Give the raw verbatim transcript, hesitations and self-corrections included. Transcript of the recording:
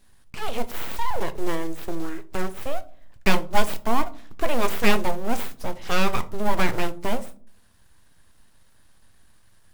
I had seen that man somewhere, Elsie, I whispered, putting aside the wisps of hair that blew about my face.